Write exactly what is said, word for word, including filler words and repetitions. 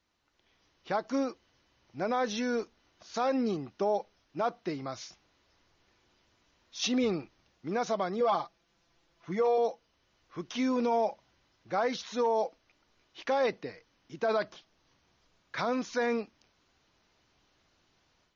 ひゃくななじゅうさんにんとなっています。市民皆様には不要不急の外出を控えていただき、感染